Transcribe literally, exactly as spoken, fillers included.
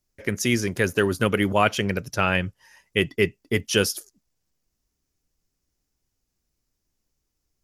second season because there was nobody watching it at the time. It it it just